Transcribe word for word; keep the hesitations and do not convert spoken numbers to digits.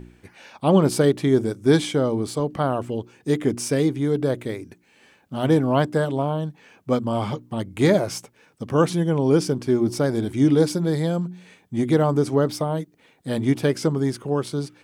I want to say to you that this show was so powerful, it could save you a decade. Now, I didn't write that line, but my my guest, the person you're going to listen to, would say that if you listen to him, you get on this website, and you take some of these courses,